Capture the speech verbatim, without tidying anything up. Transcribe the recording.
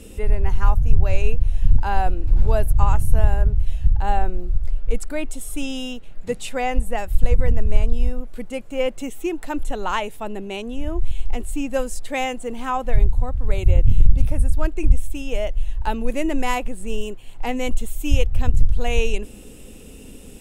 it in a healthy way um, was awesome. Um, it's great to see the trends that Flavor in the Menu predicted, to see them come to life on the menu and see those trends and how they're incorporated. Because it's one thing to see it um, within the magazine and then to see it come to play in